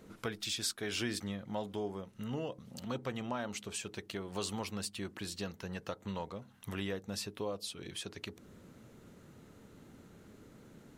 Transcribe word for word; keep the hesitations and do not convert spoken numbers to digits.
политической жизни Молдовы. Но мы понимаем, что все-таки возможностей у президента не так много влиять на ситуацию, и все-таки